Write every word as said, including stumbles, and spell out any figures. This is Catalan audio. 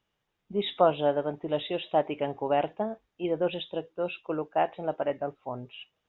Disposa de ventilació estàtica encoberta i de dos extractors col·locats en la paret del fons.